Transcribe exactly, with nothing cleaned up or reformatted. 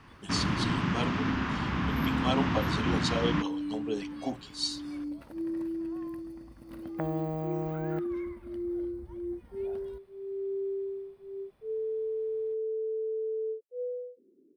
Sin embargo, continuaron para ser lanzados bajo el nombre de Cookies.